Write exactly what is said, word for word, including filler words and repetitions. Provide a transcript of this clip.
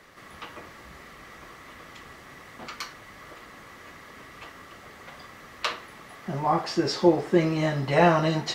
And locks this whole thing in down into